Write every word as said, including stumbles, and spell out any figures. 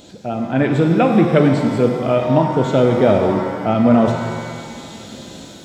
Um, and it was a lovely coincidence a, a month or so ago um, when I was